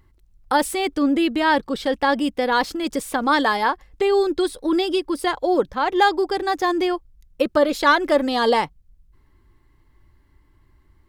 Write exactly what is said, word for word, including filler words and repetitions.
असें तुं'दी ब्यहार कुशलता गी तराशने च समां लाया ते हून तुस उ'नें गी कुसै होर थाह्‌र लागू करना चांह्दे ओ? एह् परेशान करने आह्ला ऐ।